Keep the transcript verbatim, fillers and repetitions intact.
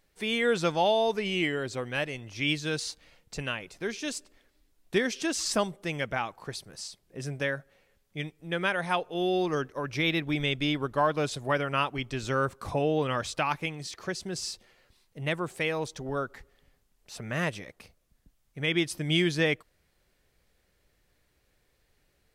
fears of all the years are met in Jesus tonight. There's just there's just something about Christmas, isn't there? You, no matter how old or, or jaded we may be, regardless of whether or not we deserve coal in our stockings, Christmas, it never fails to work some magic. Maybe it's the music.